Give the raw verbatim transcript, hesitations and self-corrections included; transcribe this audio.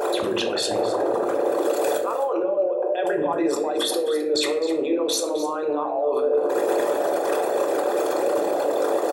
rejoicing. I don't know everybody's life story in this room. You know some of mine, not all of it.